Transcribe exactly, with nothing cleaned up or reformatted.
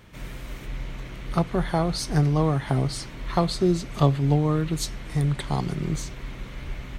Upper House and Lower House: Houses of Lords and Commons.